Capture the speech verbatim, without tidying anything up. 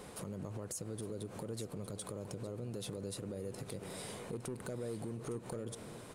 ফোনে বা হোয়াটসঅ্যাপে যোগাযোগ করে যে কোনো কাজ করাতে পারবেন দেশে বা দেশের বাইরে থেকে। এই টোটকা বা এই গুণ প্রয়োগ করার